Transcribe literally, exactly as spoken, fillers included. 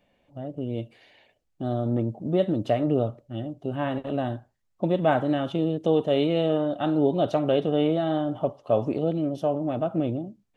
Đấy thì ờ, mình cũng biết mình tránh được. Đấy. Thứ hai nữa là không biết bà thế nào chứ tôi thấy ờ, ăn uống ở trong đấy tôi thấy ờ, hợp khẩu vị hơn so với ngoài Bắc mình ấy.